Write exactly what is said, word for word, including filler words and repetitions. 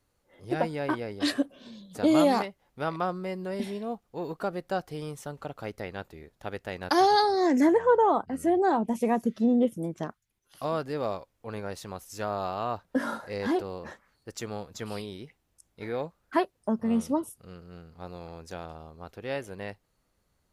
いやいやいやいや。じゃあ、いやいや、満面、ま、満面の笑みのを浮かべた店員さんから買いたいなという、食べたいなっていうことです。ああ、なるほど。あそれうん。なら私が適任ですね、じゃああ、では、お願いします。じゃあ、あ。えっはい。と、じゃあ注文、注文いい？いくよ。はい、おうん。伺いします。うんうん。あのーじゃあ、まあ、とりあえずね、